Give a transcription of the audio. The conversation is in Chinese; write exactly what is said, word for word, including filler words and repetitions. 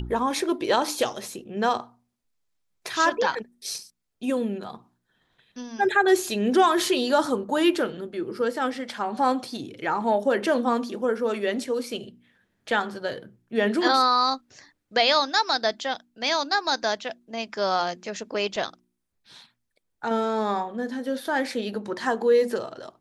然后是个比较小型的插电是的，用的。那嗯它的形状是一个很规整的，比如说像是长方体，然后或者正方体，或者说圆球形这样子的圆柱体。嗯，没有那么的正，没有那么的正，那个就是规整。嗯，那它就算是一个不太规则的。